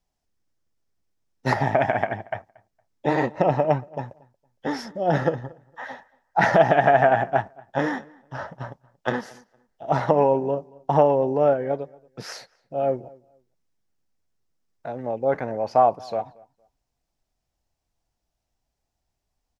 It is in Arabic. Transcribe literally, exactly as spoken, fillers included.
اه والله، اه والله يا جدع. آه، الموضوع كان هيبقى صعب الصراحة.